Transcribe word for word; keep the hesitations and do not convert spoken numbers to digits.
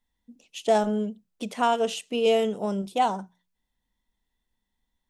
ähm, Gitarre spielen und ja.